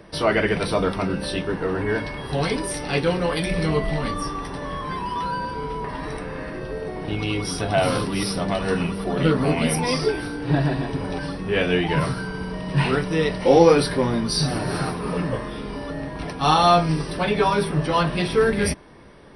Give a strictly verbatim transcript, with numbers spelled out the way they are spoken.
So I gotta get this other hundred secret over here. Coins? I don't know anything about coins. He needs to have at least one hundred forty coins. Rupees, maybe? Yeah, there you go. Worth it. All those coins. Um, twenty dollars from John Hisher.